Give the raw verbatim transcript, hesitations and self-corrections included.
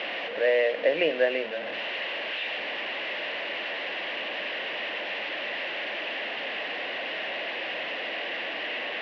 Eh, es linda, es linda.